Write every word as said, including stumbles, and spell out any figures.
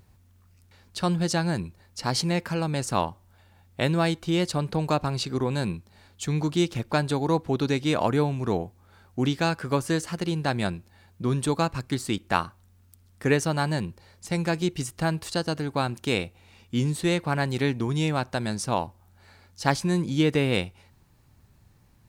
천 회장은 자신의 칼럼에서 엔와이티의 전통과 방식으로는 중국이 객관적으로 보도되기 어려우므로 우리가 그것을 사들인다면 논조가 바뀔 수 있다. 그래서 나는 생각이 비슷한 투자자들과 함께 인수에 관한 일을 논의해 왔다면서 자신은 이에 대해